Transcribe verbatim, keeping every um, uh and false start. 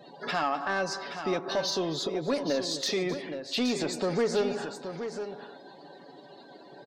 power as the apostles witnessed to Jesus, the risen